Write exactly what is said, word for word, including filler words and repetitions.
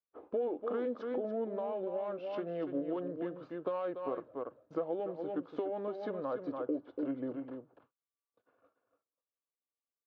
По Кринському на Луганщині вогонь бив снайпер. Загалом зафіксовано сімнадцять обстрілів.